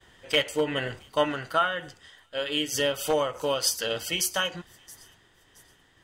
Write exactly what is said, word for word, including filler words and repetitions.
Catwoman common card uh, is a four cost uh, Fist type.